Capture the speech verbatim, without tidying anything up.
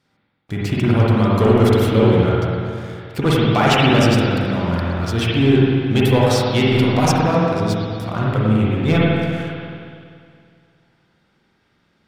den Titel heute mal Go with the Flow genannt. Ich gebe euch ein Beispiel, was ich damit genau meine. Also ich spiele mittwochs jeden Mittwoch Basketball, das ist ein Verein bei mir in der Nähe.